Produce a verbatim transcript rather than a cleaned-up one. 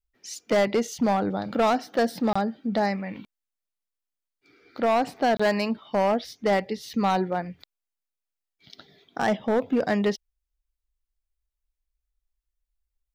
That is small one. Cross the small diamond. Cross the running horse. That is small one. I hope you understand.